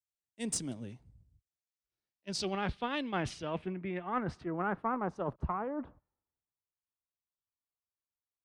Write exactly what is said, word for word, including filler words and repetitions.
intimately. And so when I find myself, and to be honest here, when I find myself tired,